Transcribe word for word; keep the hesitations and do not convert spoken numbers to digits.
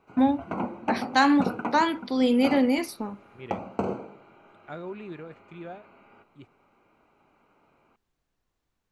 ¿Cómo gastamos tanto dinero en eso? Mire, haga un libro, escriba y